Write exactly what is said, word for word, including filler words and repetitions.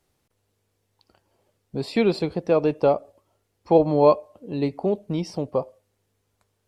Monsieur le secrétaire d'État, pour moi, les comptes n'y sont pas.